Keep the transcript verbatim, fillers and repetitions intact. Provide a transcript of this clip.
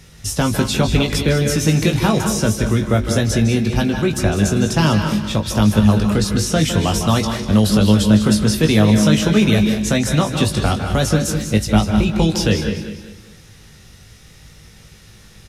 Stamford's shopping experience is in good health, says the group representing the independent retailers in the town. Shop Stamford held a Christmas social last night and also launched their Christmas video on social media, saying it's not just about the presents, it's about the people too.